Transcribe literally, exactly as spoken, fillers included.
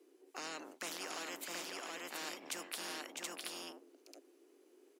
पहली औरत है जो कि जो कि